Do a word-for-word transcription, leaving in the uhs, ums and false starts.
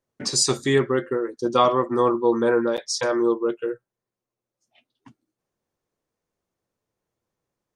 to Sophia Bricker, the daughter of notable Mennonite Samuel Bricker.